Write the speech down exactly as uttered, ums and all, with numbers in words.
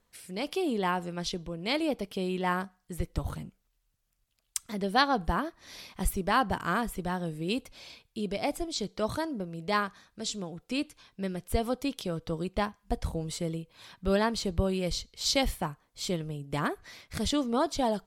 לפני קהילה, ומה שבונה לי את הקהילה זה תוכן. הדבר הבא, הסיבה הבאה, הסיבה הרביעית, היא בעצם שתוכן במידה משמעותית ממצב אותי כאוטוריטה בתחום שלי. בעולם שבו יש שפע של מידע, חשוב מאוד שעל